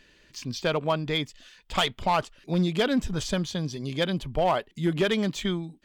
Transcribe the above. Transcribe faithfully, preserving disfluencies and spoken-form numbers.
It's instead of one date type plots. When you get into The Simpsons and you get into Bart, you're getting into